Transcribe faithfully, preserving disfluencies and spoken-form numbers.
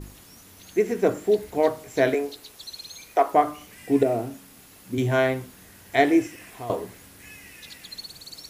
This is a food court selling tapak kuda behind Alice's house.